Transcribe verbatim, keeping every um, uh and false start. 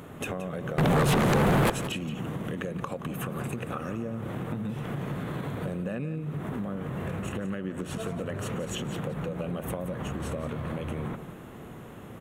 Tiger, S G, again copy from I think Aria. Mm-hmm. And then my maybe this is in the next questions, but uh, then my father actually started making